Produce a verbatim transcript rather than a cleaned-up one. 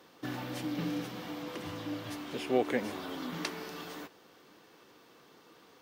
Just walking